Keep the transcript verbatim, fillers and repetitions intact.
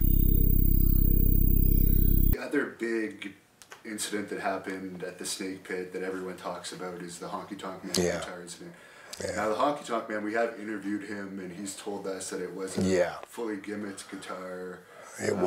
The other big incident that happened at the Snake Pit that everyone talks about is the Honky Tonk Man yeah. guitar incident. Yeah. Now the Honky Tonk Man, we have interviewed him and he's told us that it wasn't yeah. fully gimmicked guitar. It